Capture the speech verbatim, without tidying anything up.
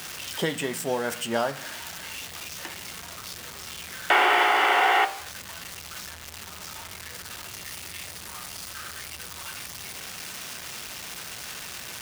K J four F G I.